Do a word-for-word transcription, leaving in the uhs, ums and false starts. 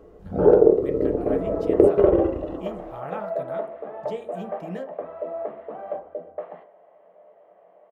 ᱢᱮᱱᱠᱷᱟᱱ ᱱᱚᱣᱟᱧ ᱪᱮᱫ ᱥᱟᱱᱟ ᱤᱧ ᱦᱟᱦᱟᱲᱟ ᱟᱠᱟᱱᱟ ᱡᱮ ᱤᱧ ᱛᱤᱱᱟᱹᱜ